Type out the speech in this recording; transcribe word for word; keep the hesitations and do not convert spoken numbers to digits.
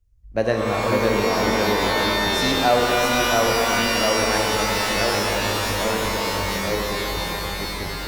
بدل ما بدل ما سي او سي او سي او